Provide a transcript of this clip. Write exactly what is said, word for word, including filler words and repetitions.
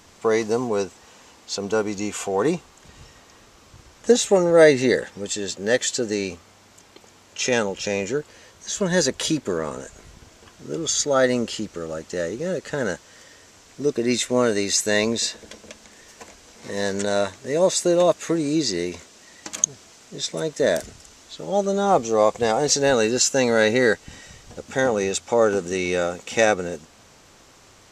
sprayed them with some W D forty. This one right here, which is next to the channel changer, this one has a keeper on it. A little sliding keeper like that. You gotta kind of look at each one of these things, and uh, they all slid off pretty easy, just like that. So all the knobs are off now. Incidentally, this thing right here apparently is part of the uh, cabinet.